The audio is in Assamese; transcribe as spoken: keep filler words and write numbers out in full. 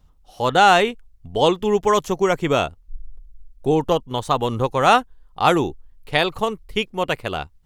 সদায় বলটোৰ ওপৰত চকু ৰাখিবা! ক'ৰ্টত নচা বন্ধ কৰা আৰু খেলখন ঠিকমতে খেলা।